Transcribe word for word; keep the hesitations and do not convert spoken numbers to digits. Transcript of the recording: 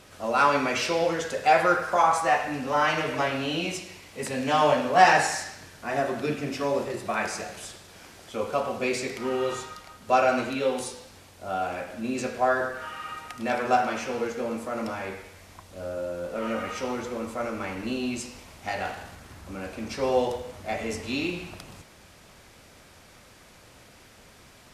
Allowing my shoulders to ever cross that line of my knees is a no unless I have a good control of his biceps. So a couple basic rules: butt on the heels, uh, knees apart, never let my shoulders go in front of my, uh, or no, my shoulders go in front of my knees, head up. I'm going to control at his gi.